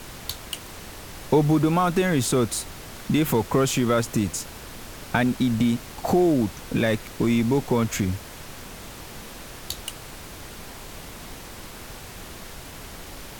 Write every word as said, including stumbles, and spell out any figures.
Obudu Mountain Resort dey for Cross River State and e dey cold like Oyibo country.